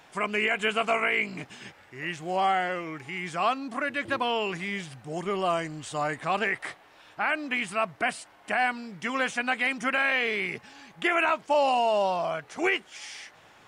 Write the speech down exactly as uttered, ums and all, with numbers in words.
from the edges of the ring. He's wild, he's unpredictable, he's borderline psychotic. And he's the best damn duelist in the game today. Give it up for Twitch